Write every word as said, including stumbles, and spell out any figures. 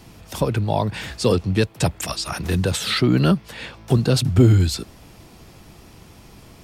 Heute Morgen sollten wir tapfer sein, denn das Schöne und das Böse,